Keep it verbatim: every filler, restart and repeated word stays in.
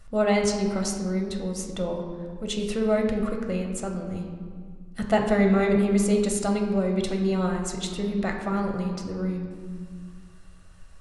Lord Antony crossed the room towards the door, which he threw open quickly and suddenly. At that very moment he received a stunning blow between the eyes, which threw him back violently into the room.